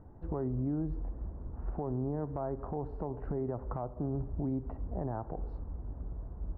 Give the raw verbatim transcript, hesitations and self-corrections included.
were used for nearby coastal trade of cotton, wheat, and apples.